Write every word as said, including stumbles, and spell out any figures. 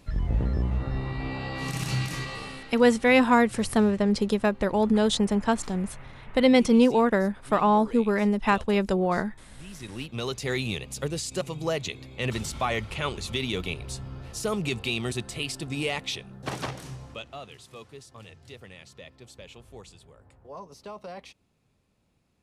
It was very hard for some of them to give up their old notions and customs, but it meant a new order for all who were in the pathway of the war. These elite military units are the stuff of legend and have inspired countless video games. Some give gamers a taste of the action, but others focus on a different aspect of Special Forces work. Well, the stealth action